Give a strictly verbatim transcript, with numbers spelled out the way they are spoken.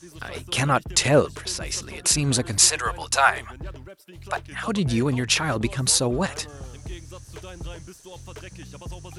I cannot tell precisely. It seems a considerable time. But how did you and your child become so wet?